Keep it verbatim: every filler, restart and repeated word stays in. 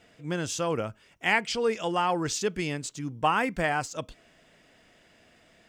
Minnesota, actually allow recipients to bypass a